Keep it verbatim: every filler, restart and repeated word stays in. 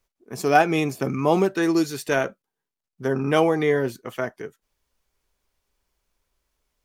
And so that means the moment they lose a step, they're nowhere near as effective.